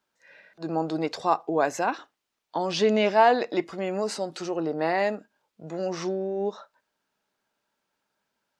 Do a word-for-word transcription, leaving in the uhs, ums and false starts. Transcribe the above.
de m'en donner trois au hasard. En général, les premiers mots sont toujours les mêmes. Bonjour,